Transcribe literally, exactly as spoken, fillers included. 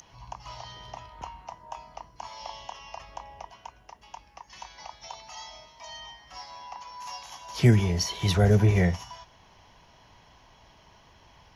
Here he is. He's right over here.